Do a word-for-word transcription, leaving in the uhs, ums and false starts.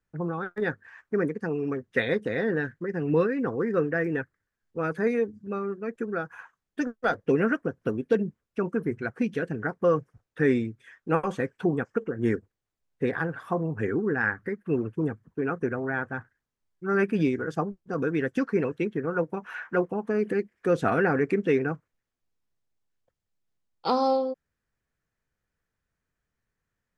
không nói nha, nhưng mà những cái thằng mà trẻ trẻ này nè, mấy thằng mới nổi gần đây nè, và thấy mà nói chung là, tức là tụi nó rất là tự tin trong cái việc là khi trở thành rapper thì nó sẽ thu nhập rất là nhiều. Thì anh không hiểu là cái nguồn thu nhập của tụi nó từ đâu ra ta, nó lấy cái gì mà nó sống ta, bởi vì là trước khi nổi tiếng thì nó đâu có đâu có cái cái cơ sở nào để kiếm tiền đâu. Ờ,